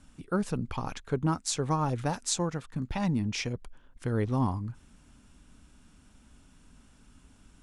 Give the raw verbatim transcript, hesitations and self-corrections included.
The earthen pot could not survive that sort of companionship very long.